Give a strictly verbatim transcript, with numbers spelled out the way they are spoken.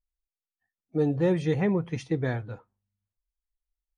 Min dev ji hemû tiştî berda.